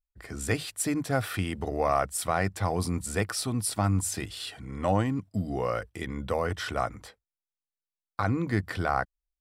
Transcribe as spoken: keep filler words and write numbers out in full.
sechzehnter Februar zweitausendsechsundzwanzig, neun Uhr in Deutschland. Angeklagt